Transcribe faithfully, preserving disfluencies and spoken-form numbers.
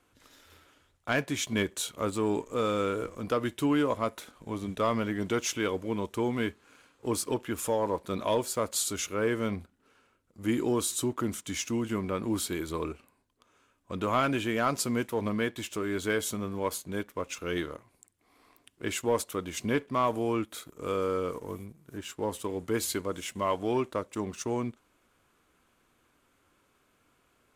Eigentlich nicht. Also äh, ein Abitur hat unseren damaligen Deutschlehrer Bruno Thome uns aufgefordert, einen Aufsatz zu schreiben, wie uns zukünftig Studium dann aussehen soll. Und da habe ich den ganzen Mittwoch noch mit da gesessen und wusste nicht, was schreiben. Ich wusste, was ich nicht machen wollte, äh, und ich wusste auch ein bisschen, was ich machen wollte, das Jung schon.